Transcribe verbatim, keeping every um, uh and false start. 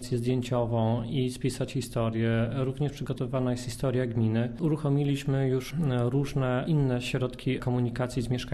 zdjęciową i spisać historię. Również przygotowana jest historia gminy. Uruchomiliśmy już różne inne środki komunikacji z mieszkańcami.